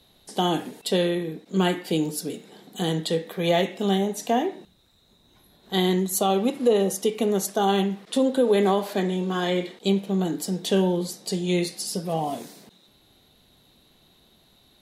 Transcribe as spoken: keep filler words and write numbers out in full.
stone to make things with and to create the landscape. And so with the stick and the stone, Tunku went off and he made implements and tools to use to survive.